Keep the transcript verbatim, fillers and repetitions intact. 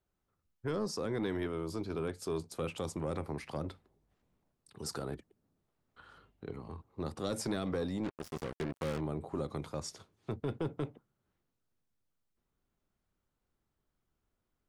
Ja, ist angenehm hier. Wir sind hier direkt so zwei Straßen weiter vom Strand. Ist gar nicht. Ja, nach dreizehn Jahren Berlin ist das auf jeden Fall mal ein cooler Kontrast.